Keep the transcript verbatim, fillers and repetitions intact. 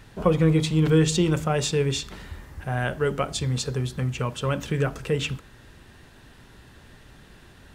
I was going to go to university, and the fire service uh, wrote back to me and said there was no job, so I went through the application.